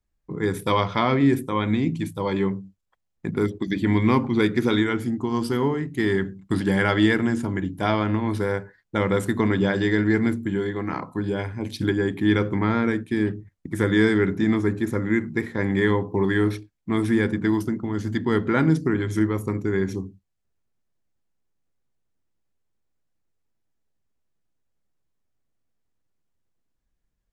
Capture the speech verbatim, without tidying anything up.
Estaba Javi, estaba Nick y estaba yo. Entonces, pues dijimos, no, pues hay que salir al cinco doce hoy, que pues ya era viernes, ameritaba, ¿no? O sea, la verdad es que cuando ya llega el viernes, pues yo digo, no, pues ya al Chile ya hay que ir a tomar, hay que, hay que salir a divertirnos, hay que salir de jangueo, por Dios. No sé si a ti te gustan como ese tipo de planes, pero yo soy bastante de eso.